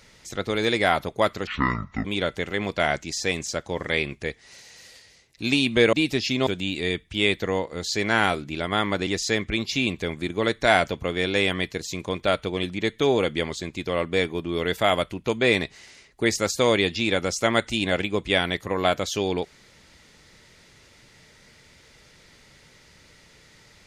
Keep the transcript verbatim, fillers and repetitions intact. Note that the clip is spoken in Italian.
Amministratore delegato, quattrocentomila terremotati senza corrente. Libero, diteci no di eh, Pietro Senaldi, la mamma degli è sempre incinta, è un virgolettato, provi a lei a mettersi in contatto con il direttore, abbiamo sentito l'albergo due ore fa, va tutto bene, questa storia gira da stamattina, Rigopiano è crollata solo